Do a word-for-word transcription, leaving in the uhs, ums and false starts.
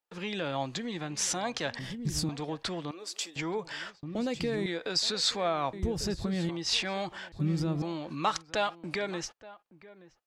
avril en deux mille vingt-cinq, ils sont de retour dans nos studios. On accueille ce soir pour cette première émission, nous avons Marta Gomes.